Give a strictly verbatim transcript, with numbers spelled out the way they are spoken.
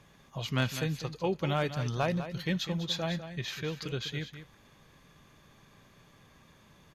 Als men vindt dat openheid een leidend beginsel moet zijn, is filteren zeer...